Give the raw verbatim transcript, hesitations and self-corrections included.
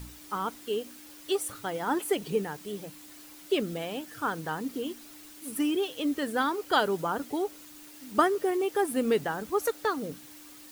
आपके इस ख्याल से घिन आती है कि मैं खानदान के ज़ेरे इंतज़ाम कारोबार को बंद करने का जिम्मेदार हो सकता हूँ।